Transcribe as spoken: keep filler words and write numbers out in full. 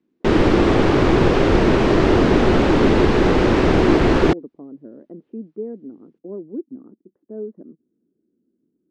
upon her, and she dared not, or would not, expose him.